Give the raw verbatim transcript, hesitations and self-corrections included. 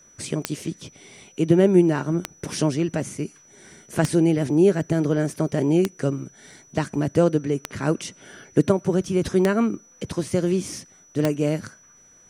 scientifique est de même une arme pour changer le passé, façonner l'avenir, atteindre l'instantané, comme Dark Matter de Blake Crouch. Le temps pourrait-il être une arme, être au service de la guerre,